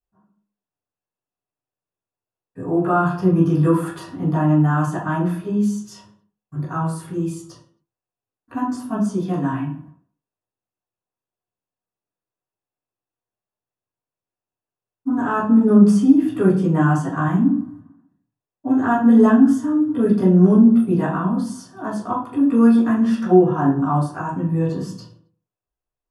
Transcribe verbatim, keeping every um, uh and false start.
Beobachte, wie die Luft in deine Nase einfließt und ausfließt, ganz von sich allein. Und atme nun tief durch die Nase ein und atme langsam durch den Mund wieder aus, als ob du durch einen Strohhalm ausatmen würdest.